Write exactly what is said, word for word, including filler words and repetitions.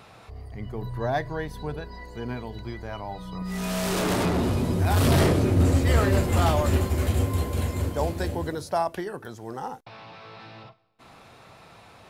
and go drag race with it, then it'll do that also. That's some serious power. Don't think we're going to stop here, because we're not.